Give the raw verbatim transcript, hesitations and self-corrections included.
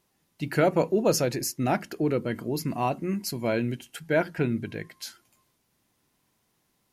Die Körperoberseite ist nackt oder bei großen Arten zuweilen mit Tuberkeln bedeckt.